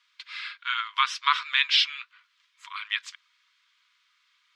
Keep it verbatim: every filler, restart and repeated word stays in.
Äh, was machen Menschen, vor allem jetzt...